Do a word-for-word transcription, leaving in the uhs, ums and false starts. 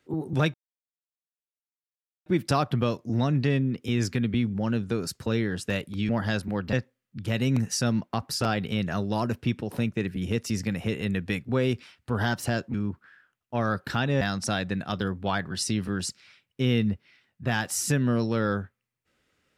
like we've talked about, London is going to be one of those players that you more has more de- getting some upside in. A lot of people think that if he hits, he's going to hit in a big way. Perhaps have you are kind of downside than other wide receivers in that similar